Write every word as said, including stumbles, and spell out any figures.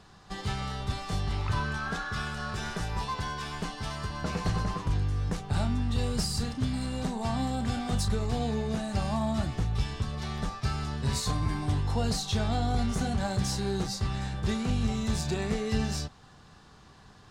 I'm just sitting here wondering what's going on. There's so many more questions than answers these days.